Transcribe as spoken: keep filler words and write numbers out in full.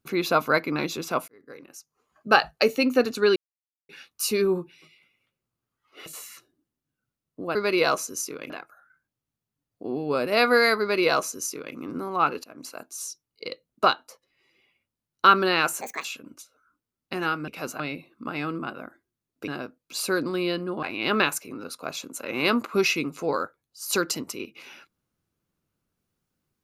for yourself, recognize yourself for your greatness. But I think that it's really to what everybody else is doing, whatever. Whatever everybody else is doing. And a lot of times that's it. But I'm going to ask those questions. And I'm, because I'm my own mother, being a, certainly annoyed. I am asking those questions. I am pushing for certainty.